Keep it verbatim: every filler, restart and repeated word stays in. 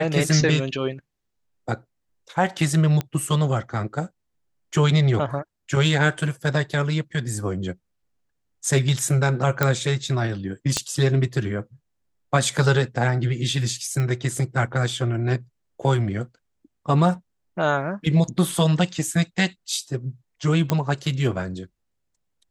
Ya neyini Herkesin bir sevmiyorsun oyunu? bak herkesin bir mutlu sonu var kanka. Joey'nin yok. Aha. Joey her türlü fedakarlığı yapıyor dizi boyunca. Sevgilisinden arkadaşlar için ayrılıyor. İlişkilerini bitiriyor. Başkaları herhangi bir iş ilişkisinde kesinlikle arkadaşların önüne koymuyor. Ama Ha. bir mutlu sonda kesinlikle işte Joey bunu hak ediyor bence.